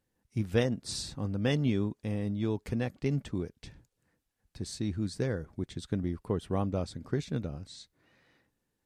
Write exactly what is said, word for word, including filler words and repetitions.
events on the menu, and you'll connect into it to see who's there, which is going to be, of course, Ram Dass and Krishna Das.